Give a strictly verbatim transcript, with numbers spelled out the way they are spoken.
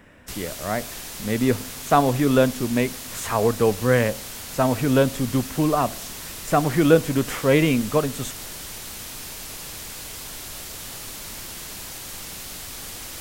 here, right? Maybe some of you learn to make sourdough bread. Some of you learn to do pull-ups. Some of you learn to do trading, got into